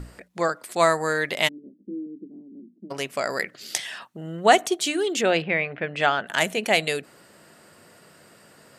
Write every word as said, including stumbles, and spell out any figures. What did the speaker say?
work forward and leap forward. What did you enjoy hearing from John? I think I know